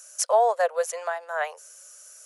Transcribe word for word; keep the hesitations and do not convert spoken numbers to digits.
That's all that was in my mind.